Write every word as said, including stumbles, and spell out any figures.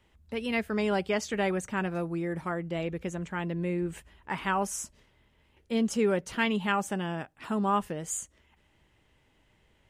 But, you know, for me, like yesterday was kind of a weird, hard day because I'm trying to move a house into a tiny house and a home office.